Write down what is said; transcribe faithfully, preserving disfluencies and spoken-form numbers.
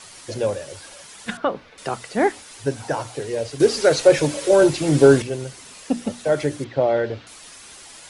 is known as. Oh, Doctor? The Doctor, yeah. So this is our special quarantine version of Star Trek Picard.